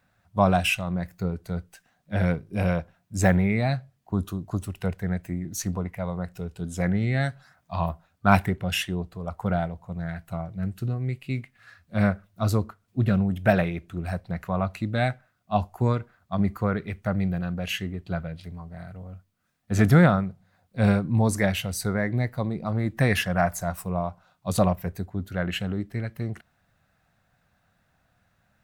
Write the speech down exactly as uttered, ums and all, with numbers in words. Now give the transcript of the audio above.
vallással megtöltött ö, ö, zenéje, kultúr, kultúrtörténeti szimbolikával megtöltött zenéje, a Máté Passiótól a korálokon át a nem tudom mikig, ö, azok ugyanúgy beleépülhetnek valakibe, akkor, amikor éppen minden emberségét levedli magáról. Ez egy olyan ö, mozgása a szövegnek, ami, ami teljesen rácáfol a, az alapvető kulturális előítéleteinkre.